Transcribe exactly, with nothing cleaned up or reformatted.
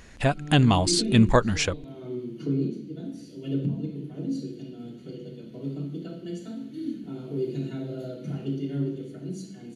Cat and Mouse in partnership. Um, create events, whether public or private, so you can uh, create like a public meetup next time, uh, or you can have a private dinner with your friends and